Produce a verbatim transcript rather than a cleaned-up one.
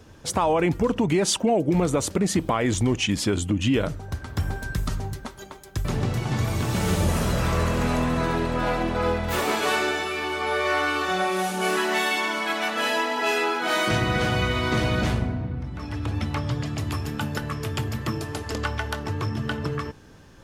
Esta hora em português com algumas das principais notícias do dia.